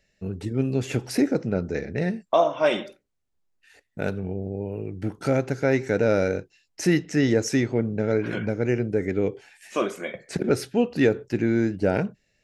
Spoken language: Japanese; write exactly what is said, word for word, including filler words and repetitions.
自分の食生活なんだよね。あ、はい。あの、物価が高いから、ついつい安い方に流れ、流れるんだけど、そうですね。例えばスポーツやってるじゃん。